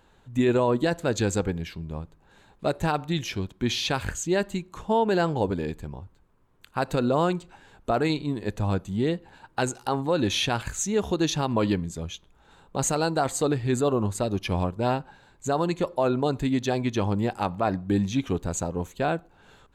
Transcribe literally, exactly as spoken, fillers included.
درایت و جذبه نشون داد و تبدیل شد به شخصیتی کاملا قابل اعتماد. حتی لانگ برای این اتحادیه از اموال شخصی خودش هم مایه میذاشت. مثلا در سال هزار و نهصد و چهارده زمانی که آلمان طی جنگ جهانی اول بلژیک رو تصرف کرد،